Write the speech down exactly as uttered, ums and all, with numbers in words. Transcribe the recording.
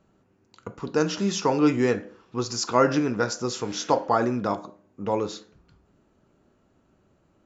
A potentially stronger yuan was discouraging investors from stockpiling do- dollars